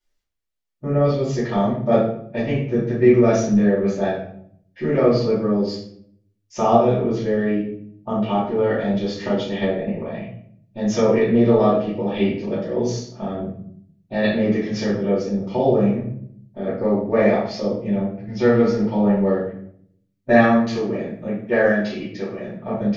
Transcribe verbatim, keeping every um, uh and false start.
who knows what's to come? But I think that the big lesson there was that Trudeau's Liberals saw that it was very unpopular and just trudged ahead anyway. And so it made a lot of people hate the Liberals, um, and it made the Conservatives in the polling uh, go way up. So, you know, the Conservatives in the polling were bound to win, like guaranteed to win up until